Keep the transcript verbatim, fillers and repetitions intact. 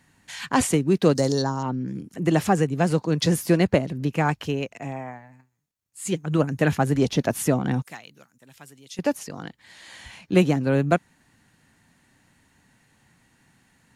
A seguito della, mhmm, della fase di vasocongestione pelvica che, ehm, si ha durante la fase di eccitazione, okay, durante la fase di eccitazione le ghiandole del bar